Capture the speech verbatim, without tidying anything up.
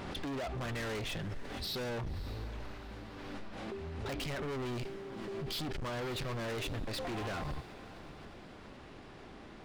speed up my narration. So I can't really keep my original narration if I speed it up.